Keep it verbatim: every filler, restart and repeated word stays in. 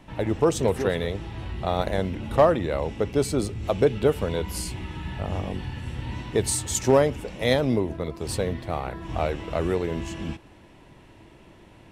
I do personal training uh, and cardio, but this is a bit different. It's um, it's strength and movement at the same time. I, I really enjoy